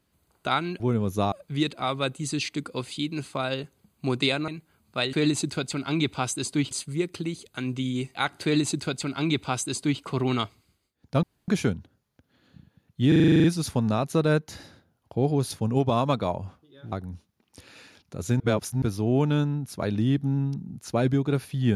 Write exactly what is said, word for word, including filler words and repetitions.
Dann wird aber dieses Stück auf jeden Fall moderner, weil die aktuelle Situation angepasst ist, durch wirklich an die aktuelle Situation angepasst ist durch Corona. Dankeschön. Jesus von Nazareth, Rochus von Oberammergau. Ja. Da sind wir auf Personen, zwei Leben, zwei Biografien.